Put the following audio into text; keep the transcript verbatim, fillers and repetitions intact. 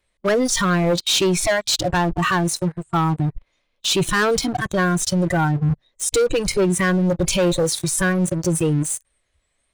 When tired, she searched about the house for her father. She found him at last in the garden, stooping to examine the potatoes for signs of disease.